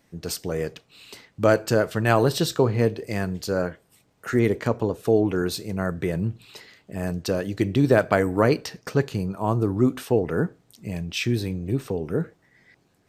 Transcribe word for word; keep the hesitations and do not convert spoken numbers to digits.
display it. But uh, for now, let's just go ahead and uh, create a couple of folders in our bin. And uh, you can do that by right-clicking on the root folder and choosing New Folder.